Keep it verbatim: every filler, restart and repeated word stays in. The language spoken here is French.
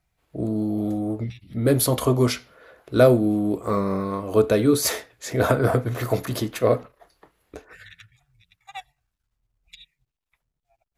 ou même centre-gauche. Là où un Retailleau, c'est c'est quand même un peu plus compliqué, tu vois.